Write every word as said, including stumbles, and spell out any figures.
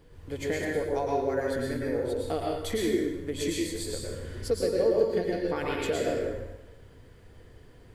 to transport all the waters and minerals up to the Chute system. So they both depend upon each other.